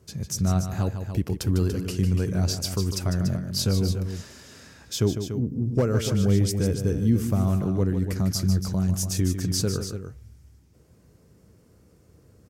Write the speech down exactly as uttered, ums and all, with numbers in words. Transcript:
It's not help people to really accumulate assets for retirement. So, so what are some ways that, that you found, or what are you counseling your clients to consider?